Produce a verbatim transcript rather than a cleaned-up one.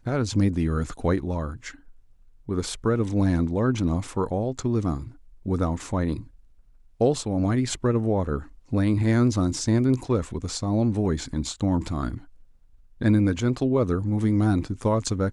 That has made the earth quite large, with a spread of land large enough for all to live on, without fighting. Also a mighty spread of water, laying hands on sand and cliff with a solemn voice in storm time, and in the gentle weather moving men to thoughts of